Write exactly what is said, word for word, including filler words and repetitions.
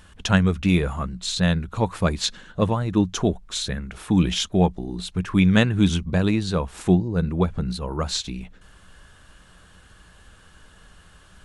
a time of deer hunts and cockfights, of idle talks and foolish squabbles between men whose bellies are full and weapons are rusty.